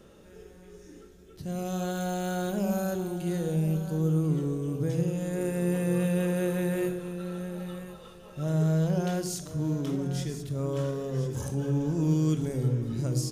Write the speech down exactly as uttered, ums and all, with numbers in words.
تنگ غروبه از کوچه تا خونه هست